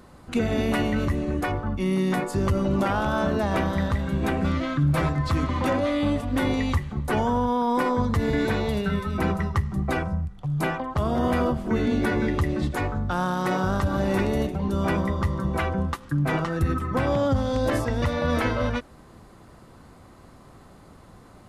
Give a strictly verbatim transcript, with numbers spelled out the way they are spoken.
Came into my life and you gave me warning of which I ignored, but it wasn't.